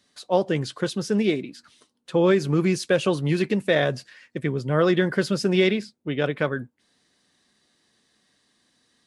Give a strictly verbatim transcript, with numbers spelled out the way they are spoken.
all things Christmas in the eighties. Toys, movies, specials, music, and fads. If it was gnarly during Christmas in the eighties, we got it covered.